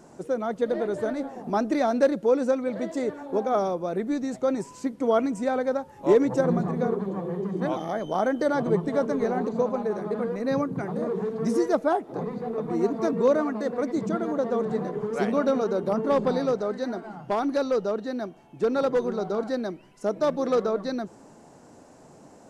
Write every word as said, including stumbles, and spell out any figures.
నాకు చెడ్డ పేరు వస్తాయని మంత్రి అందరి పోలీసులు పిలిపించి ఒక రివ్యూ తీసుకొని స్ట్రిక్ట్ వార్నింగ్స్ ఇవ్వాలి కదా. ఏమి ఇచ్చారు మంత్రి గారు? వారంటే నాకు వ్యక్తిగతంగా ఎలాంటి కోపం లేదండి. బట్ నేనేమంటున్నా అంటే దిస్ ఈజ్ ద ఫ్యాక్ట్. ఎంత ఘోరం అంటే ప్రతి చోట కూడా దౌర్జన్యం. సింగోటంలో దంట్రావుపల్లిలో దౌర్జన్యం, పాన్గల్లో దౌర్జన్యం, జొన్నలబొగుడులో దౌర్జన్యం, సత్తాపూర్లో దౌర్జన్యం.